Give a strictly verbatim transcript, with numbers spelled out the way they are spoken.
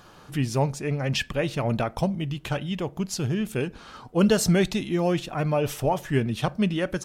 wie sonst irgendein Sprecher, und da kommt mir die K I doch gut zur Hilfe, und das möchte ich euch einmal vorführen. Ich habe mir die App jetzt